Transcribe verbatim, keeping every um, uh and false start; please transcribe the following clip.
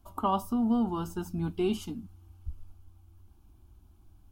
Crossover versus mutation.